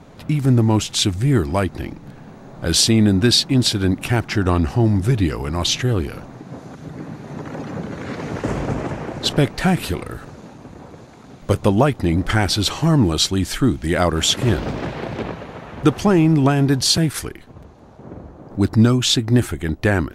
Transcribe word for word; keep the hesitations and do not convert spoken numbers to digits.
even the most severe lightning, as seen in this incident captured on home video in Australia. Spectacular, but the lightning passes harmlessly through the outer skin. The plane landed safely, with no significant damage.